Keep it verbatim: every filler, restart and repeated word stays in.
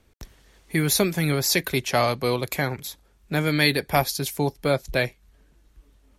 He was something of a sickly child by all accounts, never made it past his fourth birthday.